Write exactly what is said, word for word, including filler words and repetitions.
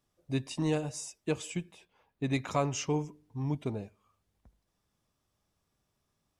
Des tignasse hirsutes et des crânes chauves moutonnèrent.